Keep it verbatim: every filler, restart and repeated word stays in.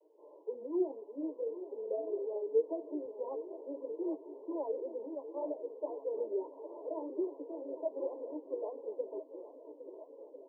بشكل شيعي اللي هي حالة استعجالية، راهو اليوم تكون يقدروا أن يحسوا العنف الجسد